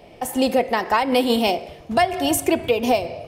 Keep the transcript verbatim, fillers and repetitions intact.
असली घटना का नहीं है, बल्कि स्क्रिप्टेड है।